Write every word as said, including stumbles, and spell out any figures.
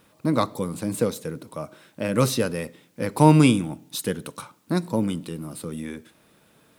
ね、学校の先生をしてるとか、えー、ロシアで、えー、公務員をしてるとか、ね、公務員っていうのはそういう